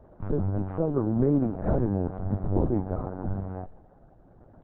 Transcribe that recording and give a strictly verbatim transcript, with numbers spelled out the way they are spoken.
Just discover remaining evidence before they die.